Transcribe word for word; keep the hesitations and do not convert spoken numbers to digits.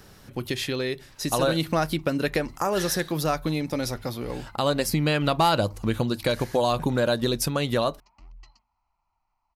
potěšili, sice ale... do nich mlátí pendrekem, ale zase jako v zákoně jim to nezakazujou. Ale nesmíme jim nabádat, abychom teďka jako Polákům neradili, co mají dělat.